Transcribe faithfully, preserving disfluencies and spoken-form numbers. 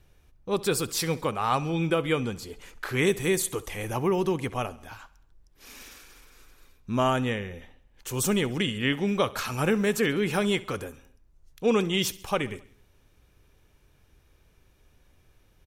어째서 지금껏 아무 응답이 없는지 그에 대해서도 대답을 얻어오기 바란다. 만일 조선이 우리 일군과 강화를 맺을 의향이 있거든 오는 이십팔 일에